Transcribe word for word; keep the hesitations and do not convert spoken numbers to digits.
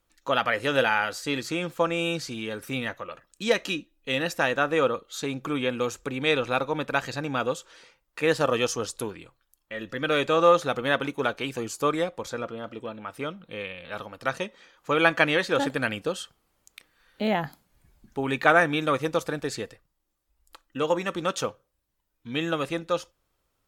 con la aparición de las Silk Symphonies y el cine a color. Y aquí, en esta edad de oro, se incluyen los primeros largometrajes animados que desarrolló su estudio. El primero de todos, la primera película que hizo historia, por ser la primera película de animación, eh, largometraje, fue Blancanieves y los siete enanitos. Ea. Publicada en mil novecientos treinta y siete. Luego vino Pinocho, mil novecientos